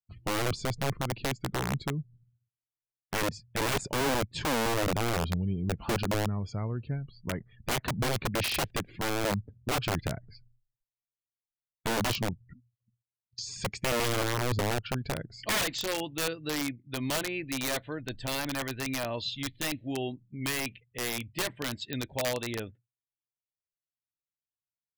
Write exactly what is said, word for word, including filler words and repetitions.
farm system for the kids to go into. And, it's, and that's only two million dollars and when you make one hundred million dollars salary caps. Like, that could, money could be shifted from luxury tax. An additional sixty million dollars in luxury tax. All right, so the, the, the money, the effort, the time, and everything else you think will make a difference in the quality of